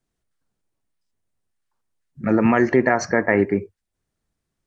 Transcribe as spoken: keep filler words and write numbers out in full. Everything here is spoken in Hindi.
मतलब मल्टीटास्कर टाइप ही।